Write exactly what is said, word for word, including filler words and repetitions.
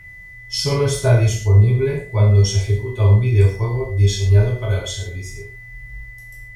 Solo está disponible cuando se ejecuta un videojuego diseñado para el servicio.